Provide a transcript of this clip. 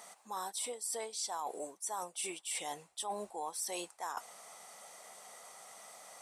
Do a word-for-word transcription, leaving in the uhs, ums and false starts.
麻雀虽小，五脏俱全；中国虽大，